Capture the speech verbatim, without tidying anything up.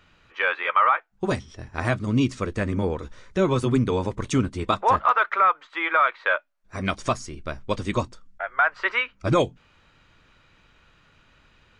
Jersey, am I right? Well, I have no need for it anymore. There was a window of opportunity, but... What uh, other clubs do you like, sir? I'm not fussy, but what have you got? Uh, Man City? Uh, no.